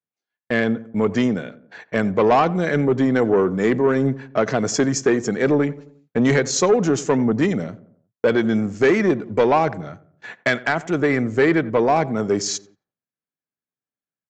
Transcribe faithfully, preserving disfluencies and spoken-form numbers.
and Modena. And Bologna and Modena were neighboring uh, kind of city-states in Italy. And you had soldiers from Modena that had invaded Bologna. And after they invaded Bologna, they